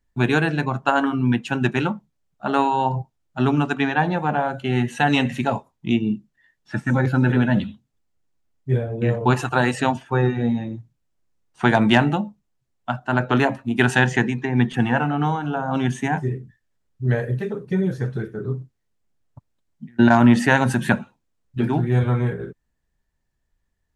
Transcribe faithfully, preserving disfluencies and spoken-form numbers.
superiores le cortaban un mechón de pelo a los alumnos de primer año para que sean identificados y se sepa que son de primer año. Ya, Y después yo, esa tradición fue, fue cambiando hasta la actualidad. Y quiero saber si a ti te mechonearon o no en la universidad, sí. Mira, ¿en qué, qué universidad estuviste tú? en la Universidad de Concepción. Yo ¿Y tú? estudié en la universidad.